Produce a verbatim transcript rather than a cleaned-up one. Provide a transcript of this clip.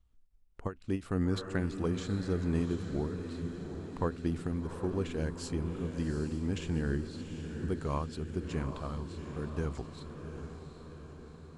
partly from mistranslations of native words, partly from the foolish axiom of the early missionaries, the gods of the Gentiles are devils.